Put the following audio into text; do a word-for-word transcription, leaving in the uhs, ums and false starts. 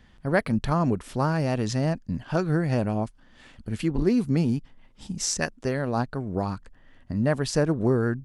I reckon Tom would fly at his aunt and hug her head off, but if you believe me, he sat there like a rock and never said a word